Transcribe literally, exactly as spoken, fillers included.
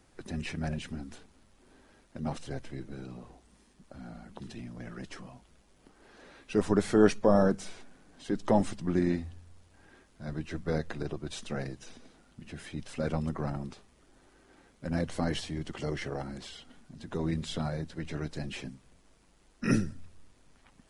attention management, and after that we will uh, continue with a ritual. So for the first part, sit comfortably uh, with your back a little bit straight, with your feet flat on the ground, and I advise you to close your eyes and to go inside with your attention.